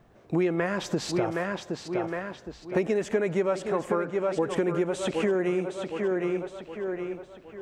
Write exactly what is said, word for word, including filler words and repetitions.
We amass this stuff, we amass this stuff. We amass this stuff. Thinking it's going to give us comfort, or it's going to give us security, security, security.